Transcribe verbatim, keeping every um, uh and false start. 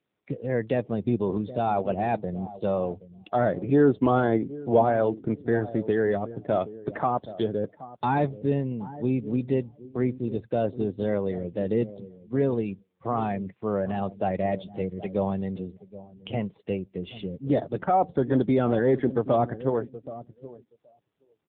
there are definitely people who saw what happened. So, all right, here's my wild conspiracy theory off the cuff. The cops did it. I've been, we we did briefly discuss this earlier, that it's really primed for an outside agitator to go in and just Kent State this shit. Yeah, the cops are going to be on their agent provocateur.